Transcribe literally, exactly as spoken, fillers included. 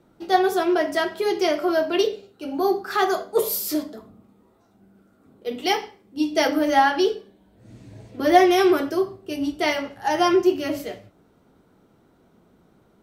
પિતાનો સંબંધ ચાખ્યો ત્યારે ખબર પડી કે બહુ ખાધો ઉસ હતો. એટલે ગીતા ઘરે આવી. બધાને એમ હતું કે ગીતા આરામથી કહેશે,